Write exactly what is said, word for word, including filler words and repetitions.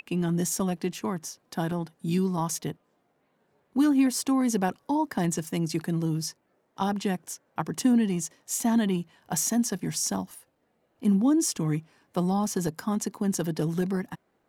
on this selected shorts, titled You Lost It. We'll hear stories about all kinds of things you can lose: objects, opportunities, sanity, a sense of yourself. In one story, the loss is a consequence of a deliberate act.